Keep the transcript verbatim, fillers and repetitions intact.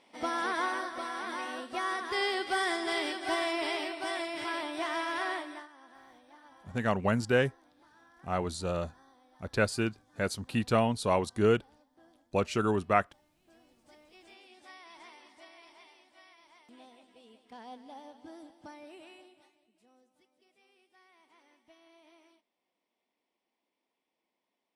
I think on Wednesday, I was uh, I tested, had some ketones, so I was good. Blood sugar was back.